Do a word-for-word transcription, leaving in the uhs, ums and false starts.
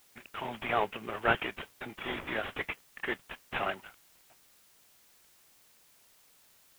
called the album A Ragged Enthusiastic Good Time.